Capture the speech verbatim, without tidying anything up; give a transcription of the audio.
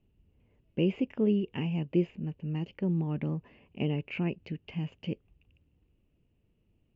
Basically, I have this mathematical model and I tried to test it.